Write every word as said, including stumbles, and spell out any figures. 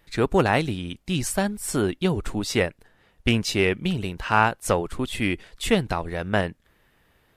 哲布莱里第三次又出现，并且命令他走出去劝导人们。